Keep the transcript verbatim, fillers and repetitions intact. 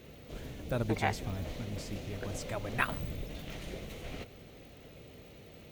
That'll be okay. Just fine. Let me see here what's going on.